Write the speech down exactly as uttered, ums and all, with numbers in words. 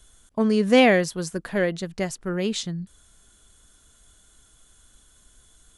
Only theirs was the courage of desperation.